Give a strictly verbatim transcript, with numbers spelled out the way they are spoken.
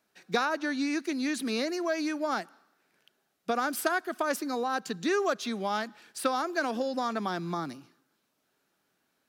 God, you're, you can use me any way you want, but I'm sacrificing a lot to do what you want, so I'm going to hold on to my money.